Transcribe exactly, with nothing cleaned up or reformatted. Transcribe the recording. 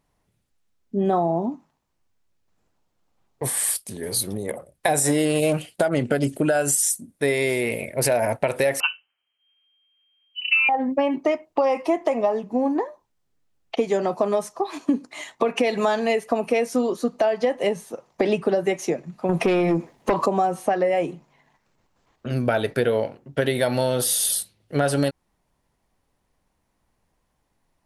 No, Uf, Dios mío. Hace también películas de, o sea, aparte de acción. realmente puede que tenga alguna que yo no conozco, porque el man es como que su, su target es películas de acción, como que poco más sale de ahí. Vale, pero, pero digamos, más o menos.